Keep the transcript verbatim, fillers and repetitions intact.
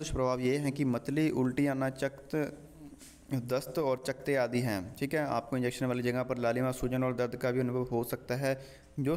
दुष्प्रभाव ये हैं कि मतली, उल्टी आना, चक्त, दस्त और चकते आदि हैं। ठीक है, आपको इंजेक्शन वाली जगह पर लालिमा, सूजन और दर्द का भी अनुभव हो सकता है। जो